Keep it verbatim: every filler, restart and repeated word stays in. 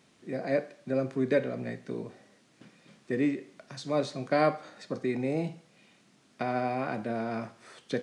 ya ayat dalam fluida dalamnya itu. Jadi semua harus lengkap seperti ini. Uh, ada